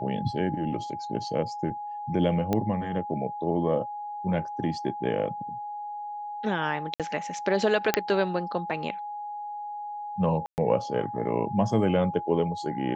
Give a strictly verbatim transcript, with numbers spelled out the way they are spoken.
muy en serio y los expresaste de la mejor manera como toda una actriz de teatro. Ay, muchas gracias, pero solo porque tuve un buen compañero. No, ¿cómo va a ser? Pero más adelante podemos seguir